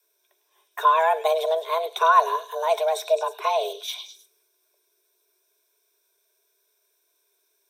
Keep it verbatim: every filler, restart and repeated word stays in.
Kyra, Benjamin and Tyler are later rescued by Paige.